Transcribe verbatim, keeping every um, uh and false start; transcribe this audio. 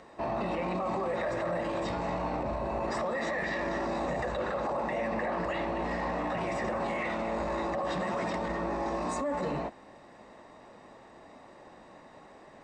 Я не могу это остановить. Слышишь? Это только копия граммы. Но есть и другие. Должны быть. Смотри.